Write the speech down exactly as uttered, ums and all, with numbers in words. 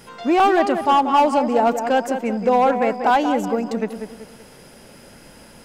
We are at a farmhouse on the outskirts of Indore where Thai is going to be